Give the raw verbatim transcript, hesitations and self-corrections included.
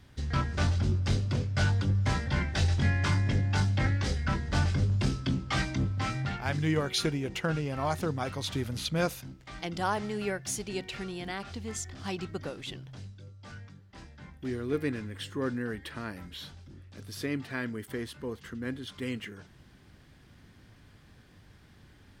I'm New York City attorney and author Michael Stephen Smith. And I'm New York City attorney and activist Heidi Bogosian. We are living in extraordinary times. At the same time, we face both tremendous danger